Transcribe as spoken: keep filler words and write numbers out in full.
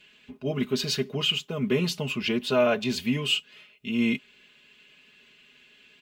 público, esses recursos também estão sujeitos a desvios e